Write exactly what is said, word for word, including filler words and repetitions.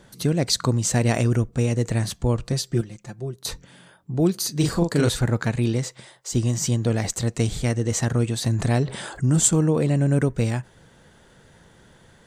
La excomisaria europea de transportes Violeta Bulc. Bulc dijo que los ferrocarriles siguen siendo la estrategia de desarrollo central no solo en la Unión Europea,